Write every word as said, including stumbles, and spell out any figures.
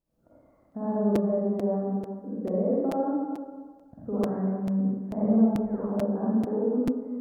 Also wenn wir selber so einen Veränderungsprozess anstoßen,